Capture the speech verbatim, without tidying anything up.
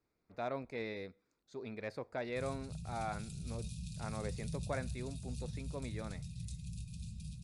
Notaron que sus ingresos cayeron a, a novecientos cuarenta y uno punto cinco millones.